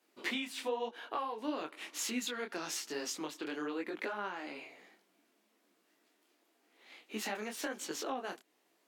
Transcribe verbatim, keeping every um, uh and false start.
peaceful. Oh, look, Caesar Augustus must have been a really good guy. He's having a census. Oh, that's